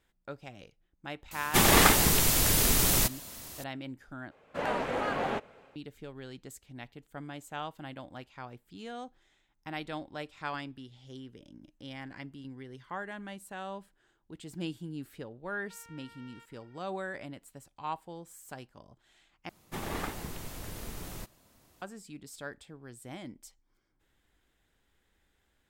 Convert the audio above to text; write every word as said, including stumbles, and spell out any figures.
Okay, my pad that I'm in currently me to feel really disconnected from myself, and I don't like how I feel, and I don't like how I'm behaving, and I'm being really hard on myself, which is making you feel worse, making you feel lower, and it's this awful cycle. And it causes you to start to resent